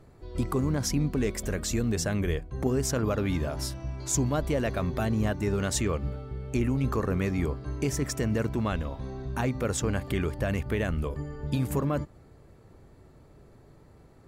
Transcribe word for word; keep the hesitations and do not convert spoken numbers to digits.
Y con una simple extracción de sangre podés salvar vidas. Sumate a la campaña de donación. El único remedio es extender tu mano. Hay personas que lo están esperando. Informa